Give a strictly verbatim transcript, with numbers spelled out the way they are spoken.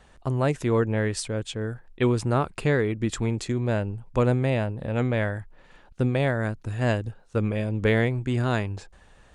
Unlike the ordinary stretcher, it was not carried between two men, but a man and a mare, the mare at the head, the man bearing behind.